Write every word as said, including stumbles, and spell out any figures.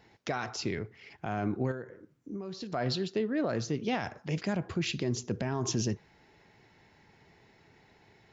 got to, um, where most advisors, they realize that, yeah, they've got to push against the balances.